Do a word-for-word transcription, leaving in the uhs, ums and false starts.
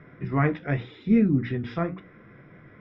write a huge encyclopedia